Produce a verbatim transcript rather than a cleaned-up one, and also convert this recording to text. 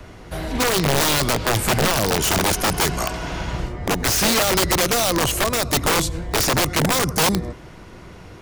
No hay nada confirmado sobre este tema. Lo que sí alegrará a los fanáticos es saber que Martin